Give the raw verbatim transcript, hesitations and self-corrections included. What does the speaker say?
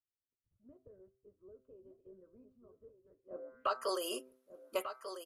Smithers is located in the regional district of Buccleuch. Buccleuch.